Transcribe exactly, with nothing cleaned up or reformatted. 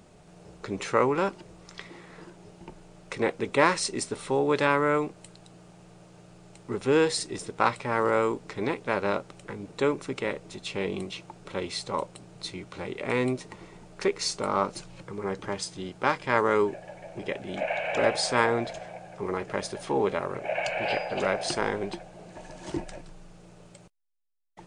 controller. Connect the gas is the forward arrow, reverse is the back arrow. Connect that up, and don't forget to change play stop to play end. Click start, and when I press the back arrow we get the rev sound, and when I press the forward arrow we get the rev sound.